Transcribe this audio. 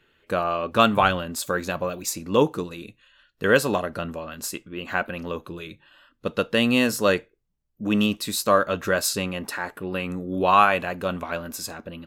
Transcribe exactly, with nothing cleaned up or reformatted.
uh, gun violence, for example, that we see locally. There is a lot of gun violence being happening locally. But the thing is, like, we need to start addressing and tackling why that gun violence is happening